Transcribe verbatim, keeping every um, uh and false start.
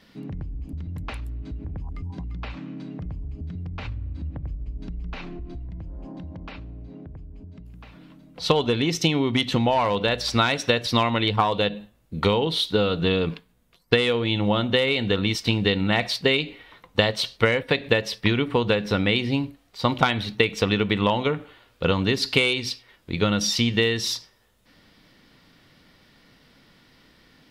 So the listing will be tomorrow. That's nice. That's normally how that goes. The the sale in one day and the listing the next day. That's perfect. That's beautiful. That's amazing. Sometimes it takes a little bit longer, but on this case, we're gonna see this